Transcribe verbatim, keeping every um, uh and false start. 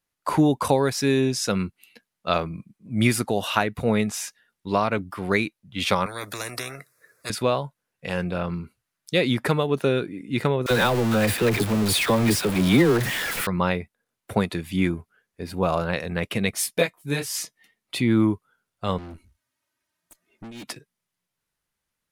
cool choruses, some um, musical high points, a lot of great genre blending as well. And um, yeah, you come up with a you come up with an album that I feel like is one of the strongest of the year from my point of view as well. And I and I can expect this to um, meet